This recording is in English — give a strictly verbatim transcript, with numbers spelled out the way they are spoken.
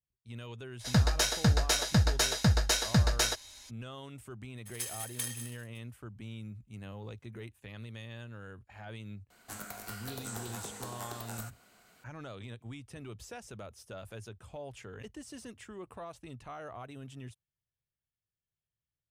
You know, there's not a whole lot of people that are known for being a great audio engineer and for being, you know, like a great family man or having really, really strong, I don't know, you know, we tend to obsess about stuff as a culture. This isn't true across the entire audio engineers